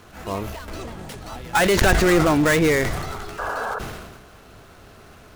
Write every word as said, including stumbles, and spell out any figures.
I just got three of them right here.